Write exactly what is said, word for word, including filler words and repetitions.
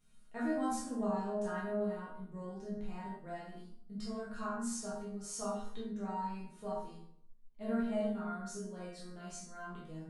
Every once in a while Dinah went out and rolled and patted Raggedy until her cotton stuffing was soft and dry and fluffy, and her head and arms and legs were nice and round again.